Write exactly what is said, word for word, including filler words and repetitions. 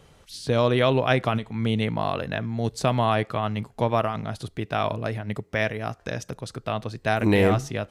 se oli ollut aika niin kuin minimaalinen, mutta samaan aikaan niin kuin kova rangaistus pitää olla ihan niin kuin periaatteesta, koska tämä on tosi tärkeä niin. asia